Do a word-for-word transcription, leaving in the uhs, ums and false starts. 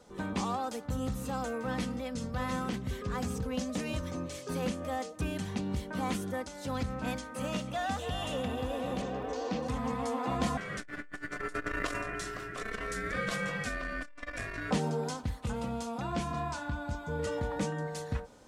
All the kids are running round. Ice cream drip, take a dip, pass the joint and take a hit.